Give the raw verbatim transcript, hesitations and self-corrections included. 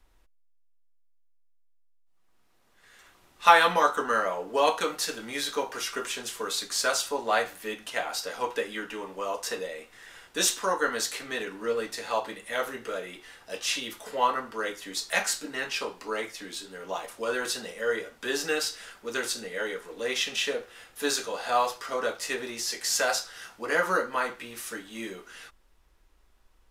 Hi, I'm Mark Romero. Welcome to the Musical Prescriptions for a Successful Life vidcast. I hope that you're doing well today. This program is committed really to helping everybody achieve quantum breakthroughs, exponential breakthroughs in their life, whether it's in the area of business, whether it's in the area of relationship, physical health, productivity, success, whatever it might be for you.